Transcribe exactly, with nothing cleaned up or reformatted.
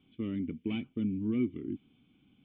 referring to Blackburn Rovers.